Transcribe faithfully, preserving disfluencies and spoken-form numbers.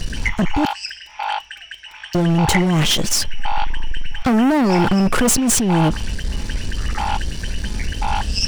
burning to ashes. Alone on Christmas Eve.